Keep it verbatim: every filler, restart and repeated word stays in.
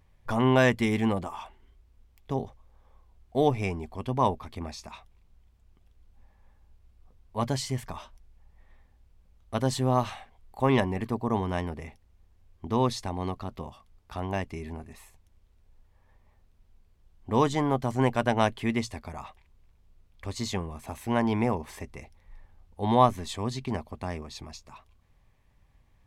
考えているのだ。と王兵に言葉をかけました。私ですか。私は今夜寝るところもないので、どうしたものかと考えているのです。老人の尋ね方が急でしたから、年春はさすがに目を伏せて、思わず正直な答えをしました。